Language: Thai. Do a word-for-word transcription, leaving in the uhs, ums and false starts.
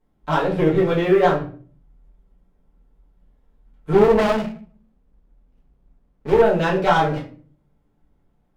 อ่านหนังสือพิมพ์วันนี้หรือยังรู้ไหมเรื่องนั้นการ